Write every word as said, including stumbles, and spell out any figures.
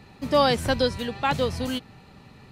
È stato sviluppato sul